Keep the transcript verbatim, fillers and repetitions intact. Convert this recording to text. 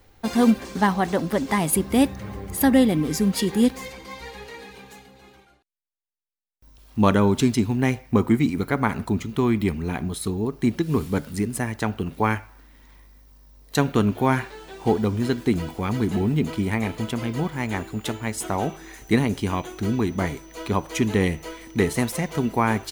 giao thông và hoạt động vận tải dịp Tết. Sau đây là nội dung chi tiết. Mở đầu chương trình hôm nay, mời quý vị và các bạn cùng chúng tôi điểm lại một số tin tức nổi bật diễn ra trong tuần qua. Trong tuần qua, Hội đồng Nhân dân tỉnh khóa mười bốn nhiệm kỳ hai nghìn không trăm hai mươi mốt đến hai nghìn không trăm hai mươi sáu tiến hành kỳ họp thứ mười bảy, kỳ họp chuyên đề để xem xét thông qua